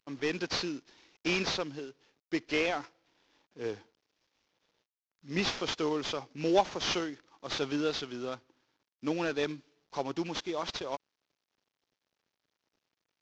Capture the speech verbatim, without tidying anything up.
som ventetid, ensomhed, begær, øh, misforståelser, mordforsøg osv. osv. Nogle af dem kommer du måske også til at